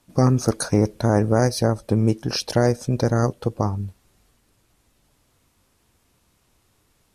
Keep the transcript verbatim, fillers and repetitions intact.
Bahn verkehrt teilweise auf dem Mittelstreifen der Autobahn.